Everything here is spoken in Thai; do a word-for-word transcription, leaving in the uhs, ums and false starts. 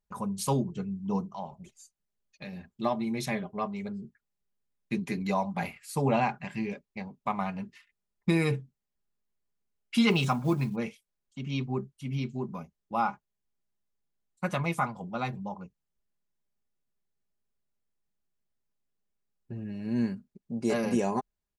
คนสู้จนโดนออกเออรอบนี้ไม่ใช่หรอกรอบนี้มันกึ่งกึ่งยอมไปสู้แล้วล่ะแต่คืออย่างประมาณนั้นคือพี่จะมีคำพูดหนึ่งเว้ยที่พี่พูดที่พี่พูดบ่อยว่าถ้าจะไม่ฟังผมก็ไล่ผมบอกเลยอืมเดี๋ยวเดี๋ยว